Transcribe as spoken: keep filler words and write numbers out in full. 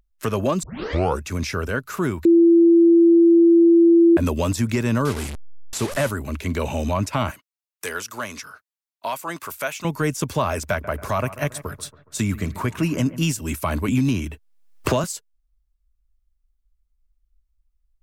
For the ones or to ensure their crew and the ones who get in early so everyone can go home on time. There's Grainger, offering professional-grade supplies backed by product experts so you can quickly and easily find what you need. Plus,